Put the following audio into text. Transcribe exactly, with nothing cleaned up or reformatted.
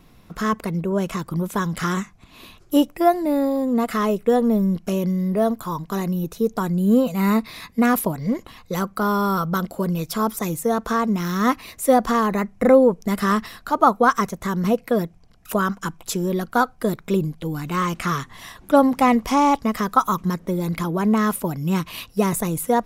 ภาพกันด้วยค่ะคุณผู้ฟังคะอีกเรื่องนึงนะคะอีกเรื่องนึงเป็นเรื่องของกรณีที่ตอนนี้นะหน้าฝนแล้วก็บางคนเนี่ยชอบใส่เสื้อผ้าหนาเสื้อผ้ารัดรูปนะคะเขาบอกว่าอาจจะทำให้เกิดความอับชื้นแล้วก็เกิดกลิ่นตัวได้ค่ะกรมการแพทย์นะคะก็ออกมาเตือนค่ะว่าหน้าฝนเนี่ยอย่าใส่เสื้อ